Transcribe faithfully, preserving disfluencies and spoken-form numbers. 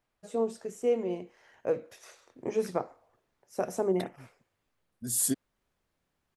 ce que c'est, mais euh, pff, je sais pas. Ça, ça m'énerve.